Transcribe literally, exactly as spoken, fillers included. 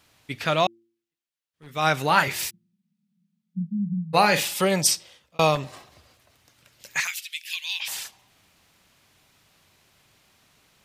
be cut off. Revive life. Life, friends, um, have to be cut off.